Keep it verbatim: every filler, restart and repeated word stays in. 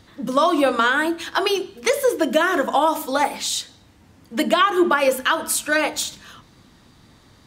blow your mind? I mean, this is the God of all flesh, the God who by his outstretched